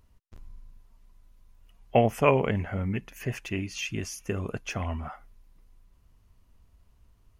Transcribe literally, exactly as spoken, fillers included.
Although in her mid-fifties, she is still a charmer.